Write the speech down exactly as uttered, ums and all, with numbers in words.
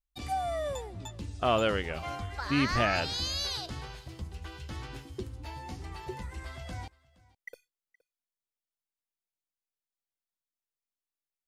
Oh, there we go. D-pad.